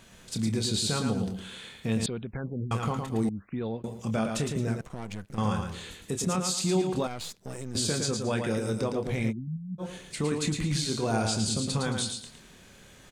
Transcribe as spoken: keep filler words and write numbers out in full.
to be disassembled. And so it depends on how comfortable you feel about taking that project on. It's not sealed glass in the sense of like a, a double pane. It's really two pieces of glass, and sometimes